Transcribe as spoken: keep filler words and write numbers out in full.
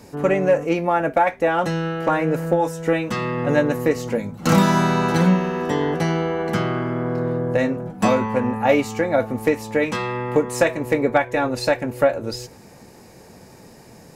putting the E minor back down, playing the fourth string and then the fifth string. Then open A string, open fifth string, put second finger back down the second fret of the